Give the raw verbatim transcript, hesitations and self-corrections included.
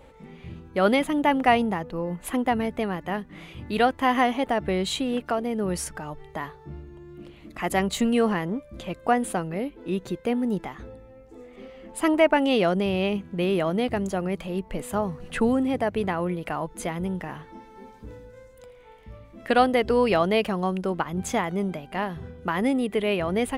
연애 상담가인 나도 상담할 때마다 이렇다 할 해답을 쉬이 꺼내놓을 수가 없다. 가장 중요한 객관성을 잃기 때문이다. 상대방의 연애에 내 연애 감정을 대입해서 좋은 해답이 나올 리가 없지 않은가. 그런데도 연애 경험도 많지 않은 내가 많은 이들의 연애